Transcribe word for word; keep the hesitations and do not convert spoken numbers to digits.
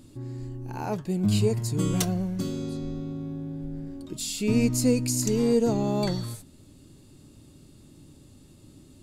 I've been kicked around, but she takes it off.